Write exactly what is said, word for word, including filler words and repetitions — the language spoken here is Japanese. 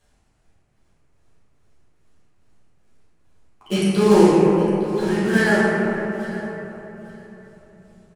えっと、どれくらいだろう。